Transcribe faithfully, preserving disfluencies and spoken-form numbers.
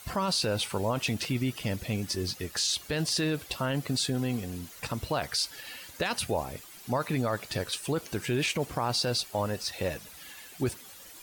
process for launching T V campaigns is expensive, time-consuming, and complex. That's why marketing architects flip the traditional process on its head. With